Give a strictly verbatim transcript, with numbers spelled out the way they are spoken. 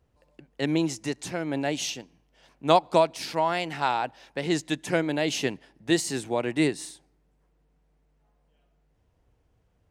It means determination. Not God trying hard, but his determination. This is what it is.